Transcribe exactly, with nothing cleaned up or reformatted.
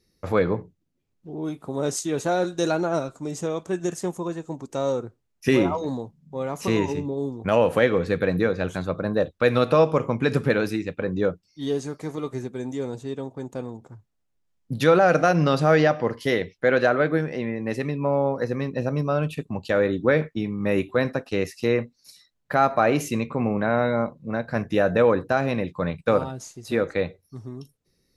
a fuego. Uy, ¿cómo así? O sea, de la nada, comenzó a prenderse un fuego ese computador. O era Sí, humo, o era fuego, sí, o sí. humo, humo. No, fuego, se prendió, se alcanzó a prender. Pues no todo por completo, pero sí, se prendió. ¿Y eso qué fue lo que se prendió? No se dieron cuenta nunca. Yo la verdad no sabía por qué, pero ya luego en en ese mismo, ese mi- esa misma noche como que averigüé y me di cuenta que es que cada país tiene como una, una cantidad de voltaje en el conector, Ah, sí, ¿sí o sabes. qué? Ujú.